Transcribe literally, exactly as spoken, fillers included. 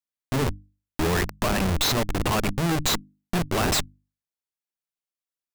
glorifying himself by words and blasphemy.